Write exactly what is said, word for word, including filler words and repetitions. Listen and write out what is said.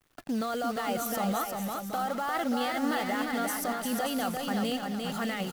नलगाएसम्म तरबार म्यानमा राख्न सकिँदैन भन्ने भनाइ